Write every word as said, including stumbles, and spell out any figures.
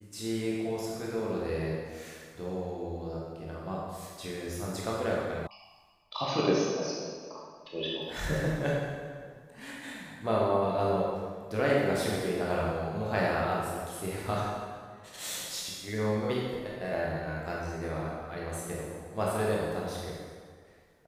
一高速道路で、どうだっけな、まあ、じゅうさんじかんくらいかかります。タフですね、すごい。なんか、長時間運転。まあまあまあ、あの、ドライブが趣味と言いながらも、もはや、あの、その規制は修行みたいな感じではありますけど、まあ、それでも楽しく